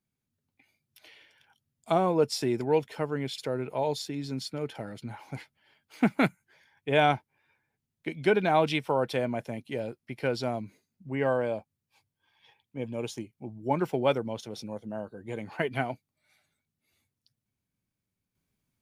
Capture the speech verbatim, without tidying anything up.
Oh, let's see. The world covering has started all season snow tires now. Yeah. G good analogy for R T M, I think, yeah, because, um, we are, uh may have noticed the wonderful weather most of us in North America are getting right now.